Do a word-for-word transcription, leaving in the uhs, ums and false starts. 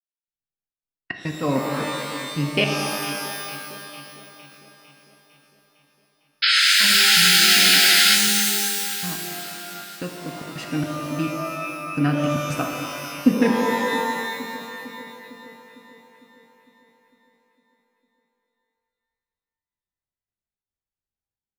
えっと、聞いて。ちょっと欲しくなくなってきました。